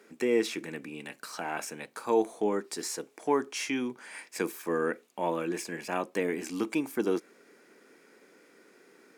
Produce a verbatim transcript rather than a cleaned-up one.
this. You're going to be in a class and a cohort to support you. So for all our listeners out there is looking for those